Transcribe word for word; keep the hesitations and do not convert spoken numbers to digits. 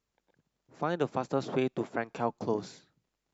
find the fastest way to Frankel Close